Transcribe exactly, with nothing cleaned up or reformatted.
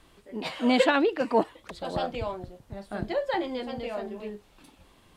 Ne sa ikka kohta. Santi on se. Santi on se, ne menee Santi.